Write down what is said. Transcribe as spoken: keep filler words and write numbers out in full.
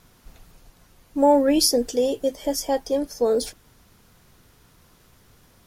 More recently, it has had influence